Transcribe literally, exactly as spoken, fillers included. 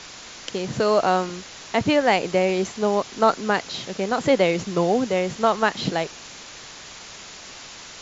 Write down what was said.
Okay, so um I feel like there is no not much okay not say there is no there is not much like